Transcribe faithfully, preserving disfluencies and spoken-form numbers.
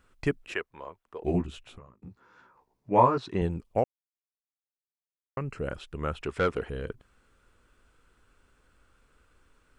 Tip Chipmunk, the oldest son, was in all contrast to Master Featherhead.